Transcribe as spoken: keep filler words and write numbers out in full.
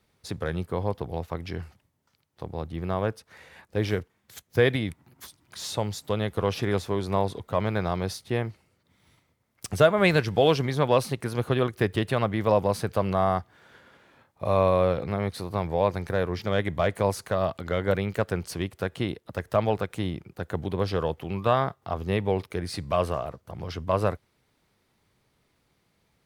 si pre nikoho, to bolo fakt, že to bola divná vec. Takže vtedy som to nejak rozšíril svoju znalosť o Kamenné námestie. Zaujímavé ináč bolo, že my sme vlastne, keď sme chodili k tej tete, ona bývala vlastne tam na, uh, neviem, jak sa to tam volá, ten kraj Ružinov, jak je Bajkalská Gagarinka, ten cvik taký, a tak tam bol taký, taká budova, že rotunda a v nej bol kedysi bazár. Tam bol, že bazár